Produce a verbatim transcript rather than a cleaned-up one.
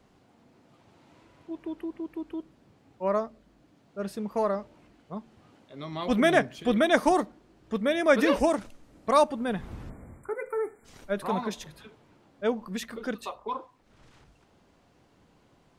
От, от, от, от, от, от. Хора. Търсим хора. А? Едно малко под мене! Момче. Под мене хор! Под мене има един хор! Право под мене! Къде, къде? Ето тук на къщичката. Ево, виж как кърчи.